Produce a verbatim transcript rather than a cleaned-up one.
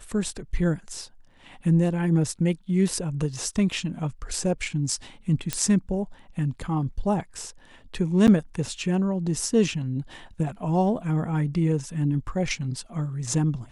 first appearance, and that I must make use of the distinction of perceptions into simple and complex, to limit this general decision that all our ideas and impressions are resembling.